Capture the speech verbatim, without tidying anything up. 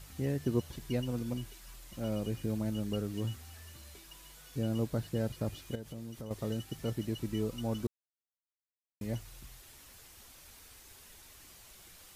Ya cukup sekian teman-teman uh, review mainan baru gue. Jangan lupa share, subscribe teman-teman kalau kalian suka video-video modul ya.